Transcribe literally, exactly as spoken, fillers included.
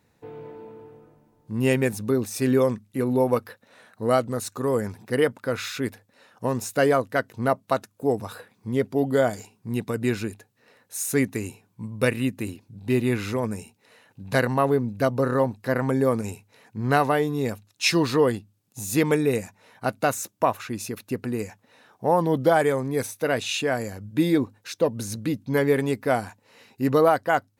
Немец был силен и ловок, ладно скроен, крепко сшит. Он стоял, как на подковах, не пугай, не побежит. Сытый, бритый, береженый, дармовым добром кормленый, на войне, в чужой земле, отоспавшийся в тепле. Он ударил, не стращая, бил, чтоб сбить наверняка, и была как